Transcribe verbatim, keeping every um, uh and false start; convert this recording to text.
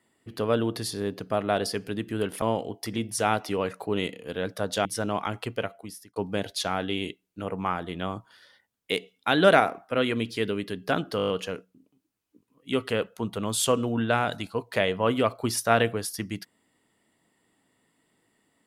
criptovalute si sente parlare sempre di più del fatto utilizzati o alcuni in realtà già usano anche per acquisti commerciali normali, no? E allora però io mi chiedo, Vito, intanto, cioè, io che appunto non so nulla, dico ok, voglio acquistare questi bitcoin